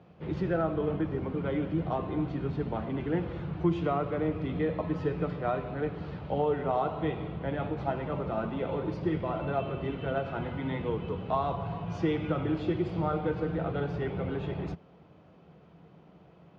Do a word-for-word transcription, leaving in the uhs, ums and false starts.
इसी तरह आप लोगों ने भी दीमक लगाई होती है। आप इन चीज़ों से बाहर निकलें, खुश रहा करें, ठीक है, अपनी सेहत का ख्याल करें। और रात में मैंने आपको खाने का बता दिया, और इसके बाद अगर आपका दिल कर रहा है खाने पीने का तो आप सेब का मिल्क शेक इस्तेमाल कर सकते हैं। अगर सेब का मिल्क शेक